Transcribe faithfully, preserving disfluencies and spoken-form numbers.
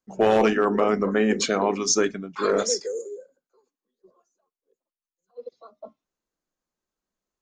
quality are among the main challenges they can address.